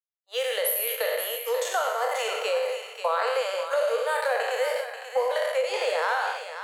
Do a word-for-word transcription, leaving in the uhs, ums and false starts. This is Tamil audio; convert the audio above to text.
ஈரல சீழ்கட்டி தொற்று நோய் மாதிரி இருக்கே. வாயில எவ்வளவு துர்நாற்றம் அடிக்குது, உங்களுக்கு தெரியலையா?